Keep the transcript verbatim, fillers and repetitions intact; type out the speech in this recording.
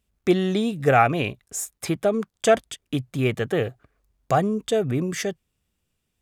पिल्लीग्रामे स्थितं चर्च् इत्येतत् पञ्चविंशतितमशताब्द्यां